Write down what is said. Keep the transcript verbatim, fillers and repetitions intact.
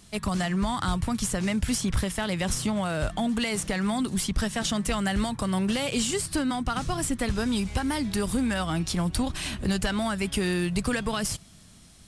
qu'en allemand, à un point qu'ils savent même plus s'ils préfèrent les versions euh, anglaises qu'allemandes ou s'ils préfèrent chanter en allemand qu'en anglais. Et justement, par rapport à cet album, il y a eu pas mal de rumeurs hein, qui l'entourent, notamment avec euh, des collaborations